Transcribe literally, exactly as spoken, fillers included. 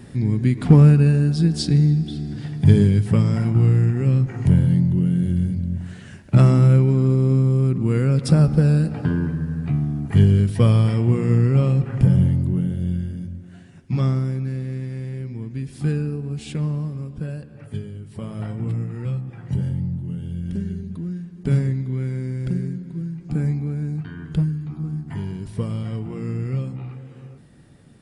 Would be quite as it seems if I were a penguin. I would wear a top hat if I were a penguin. My name would be Phil or Sean or Pat if I were a penguin. Penguin, penguin, penguin, penguin, penguin. If I were